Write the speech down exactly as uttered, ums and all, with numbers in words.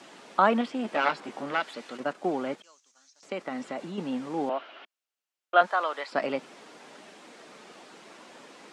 Aina siitä asti, kun lapset olivat kuulleet joutuvansa setänsä Jimin luo, taloudessa elettiin